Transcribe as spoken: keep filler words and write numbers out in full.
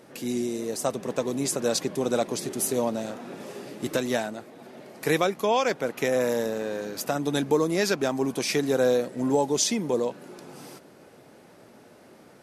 chi è stato protagonista della scrittura della Costituzione italiana. Crevalcore perché, stando nel bolognese, abbiamo voluto scegliere un luogo simbolo